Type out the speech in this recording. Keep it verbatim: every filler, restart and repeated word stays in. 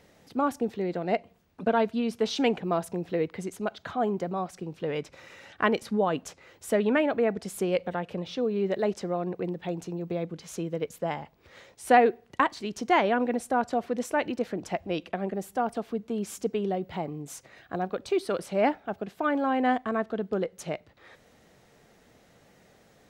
masking fluid on it, but I've used the Schmincke masking fluid because it's a much kinder masking fluid, and it's white. So you may not be able to see it, but I can assure you that later on in the painting you'll be able to see that it's there. So actually today I'm going to start off with a slightly different technique, and I'm going to start off with these Stabilo pens. And I've got two sorts here. I've got a fine liner and I've got a bullet tip.